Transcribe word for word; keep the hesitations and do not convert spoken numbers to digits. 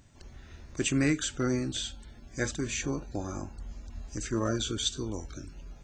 but you may experience after a short while, if your eyes are still open,